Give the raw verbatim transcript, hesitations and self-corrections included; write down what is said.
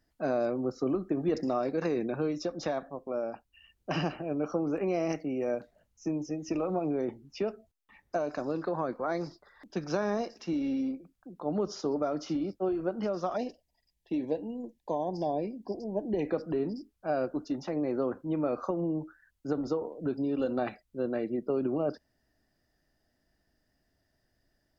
uh, một số lúc tiếng Việt nói có thể nó hơi chậm chạp hoặc là nó không dễ nghe thì uh, xin xin xin lỗi mọi người trước. Uh, cảm ơn câu hỏi của anh. Thực ra ấy, thì có một số báo chí tôi vẫn theo dõi thì vẫn có nói, cũng vẫn đề cập đến uh, cuộc chiến tranh này rồi, nhưng mà không rầm rộ được như lần này. Lần này thì tôi đúng là